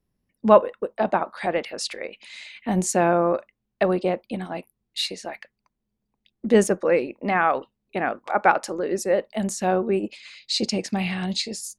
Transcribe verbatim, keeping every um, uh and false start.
what about credit history. And so we get, you know, like, she's like visibly now, you know, about to lose it. And so we, she takes my hand and she's